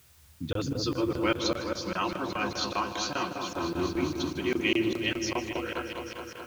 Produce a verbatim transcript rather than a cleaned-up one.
Dozens of other websites now provide stock sounds for movies, video games, and software.